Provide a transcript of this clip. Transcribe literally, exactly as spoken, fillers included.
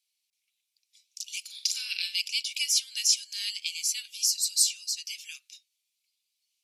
Les contrats avec l'éducation nationale et les services sociaux se développent.